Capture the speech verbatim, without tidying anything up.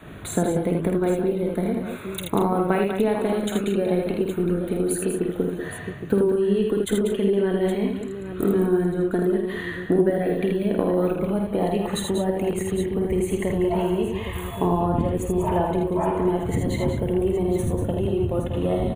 सा रहता है, एकदम वाइट नहीं रहता है। और वाइट भी आता है, छोटी वैरायटी के फूल होते हैं उसके बिल्कुल। तो ये गुच्छों में खिलने वाला है जो कलर, वो वैरायटी है और बहुत प्यारी खुशबू आती है इसकी, बिल्कुल देसी कलर है ये। और जब इसमें फ्लावरिंग होगी तो मैं आपके साथ शेयर करूँगी। मैंने इसको कल ही रिपोर्ट किया है।